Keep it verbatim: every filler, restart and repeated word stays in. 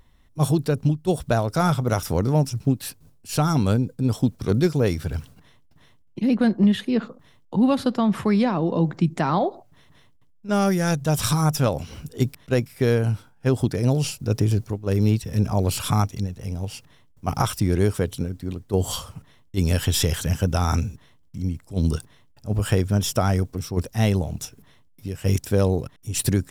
Maar goed, dat moet toch bij elkaar gebracht worden, want het moet samen een goed product leveren. Ja, ik ben nieuwsgierig. Hoe was dat dan voor jou, ook die taal? Nou ja, dat gaat wel. Ik spreek uh, heel goed Engels, dat is het probleem niet. En alles gaat in het Engels. Maar achter je rug werd er natuurlijk toch dingen gezegd en gedaan die niet konden. Op een gegeven moment sta je op een soort eiland. Je geeft wel instructies